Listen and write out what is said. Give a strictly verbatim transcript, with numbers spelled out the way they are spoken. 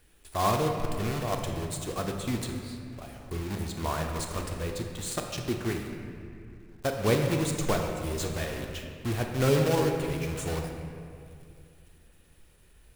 Father continued afterwards to other tutors, by whom his mind was cultivated to such a degree, that when he was twelve years of age, he had no more occasion for them.